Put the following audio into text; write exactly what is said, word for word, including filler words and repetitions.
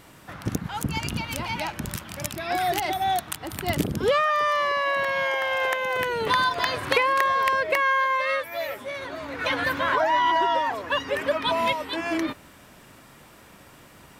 Oh, get it, get it, yep, get yep. it! Assist! Get it. Assist! Yay! Go, let's go, guys! Get the ball! Get the ball, dude!